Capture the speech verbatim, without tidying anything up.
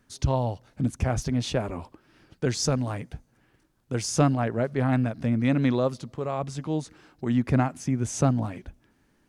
It's tall, and it's casting a shadow. There's sunlight. There's sunlight right behind that thing. The enemy loves to put obstacles where you cannot see the sunlight.